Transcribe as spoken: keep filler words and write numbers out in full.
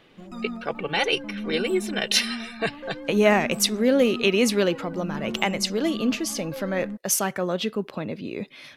a bit problematic, really, isn't it? Yeah, it's really, it is really problematic, and it's really interesting from a, a psychological point of view,